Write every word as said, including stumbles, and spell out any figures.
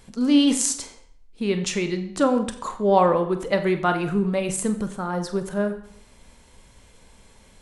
At least, he entreated, don't quarrel with everybody who may sympathize with her.